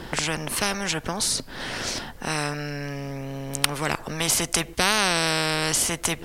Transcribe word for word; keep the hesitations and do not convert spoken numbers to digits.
jeune femme, je pense. Euh, voilà, mais c'était pas, euh, c'était